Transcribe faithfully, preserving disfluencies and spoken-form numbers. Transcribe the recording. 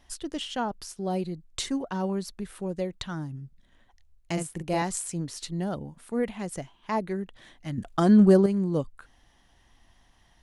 Most of the shops lighted two hours before their time, as the gas seems to know, for it has a haggard and unwilling look.